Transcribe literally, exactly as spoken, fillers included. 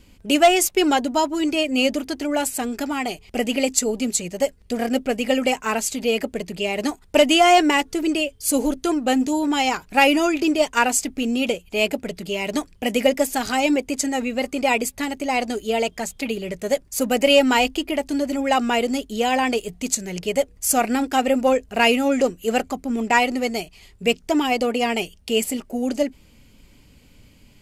DYSP മധുബാബുവിന്റെ നേതൃത്വത്തിലുള്ള സംഘമാണ് പ്രതികളെ ചോദ്യം ചെയ്തത്. തുടർന്ന് പ്രതികളുടെ അറസ്റ്റ് രേഖപ്പെടുത്തുകയായിരുന്നു. പ്രതിയായ മാത്യുവിന്റെ സുഹൃത്തും ബന്ധുവുമായ റൈനോൾഡിന്റെ അറസ്റ്റ് പിന്നീട് രേഖപ്പെടുത്തുകയായിരുന്നു. പ്രതികൾക്ക് സഹായം എത്തിച്ചെന്ന വിവരത്തിന്റെ അടിസ്ഥാനത്തിലായിരുന്നു ഇയാളെ കസ്റ്റഡിയിലെടുത്തത്. സുഭദ്രയെ മയക്കിക്കിടത്തുന്നതിനുള്ള മരുന്ന് ഇയാളാണ് എത്തിച്ചു നൽകിയത്. സ്വർണം കവരുമ്പോൾ റൈനോൾഡും ഇവർക്കൊപ്പം ഉണ്ടായിരുന്നുവെന്ന് വ്യക്തമായതോടെയാണ് കേസിൽ കൂടുതൽ